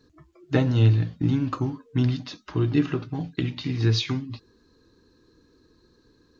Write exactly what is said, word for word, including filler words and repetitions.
Daniel Linko milite pour le développement et l'utilisation des